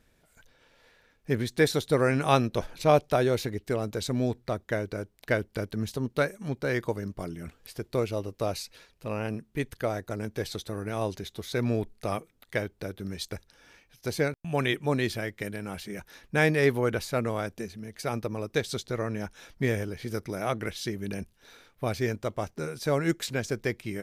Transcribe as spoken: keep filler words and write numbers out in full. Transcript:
Esimerkiksi testosteronin anto saattaa joissakin tilanteissa muuttaa käyttäytymistä, mutta, mutta ei kovin paljon. Sitten toisaalta taas tällainen pitkäaikainen testosteronin altistus, se muuttaa käyttäytymistä. Että se on moni, monisäikeinen asia. Näin ei voida sanoa, että esimerkiksi antamalla testosteronia miehelle siitä tulee aggressiivinen, vaan siihen tapahtuu, se on yksi näistä tekijöistä.